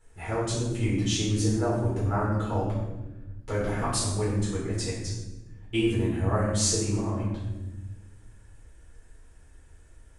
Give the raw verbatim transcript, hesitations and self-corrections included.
held to the view that she was in love with the man Cobb, though perhaps unwilling to admit it, even in her own silly mind.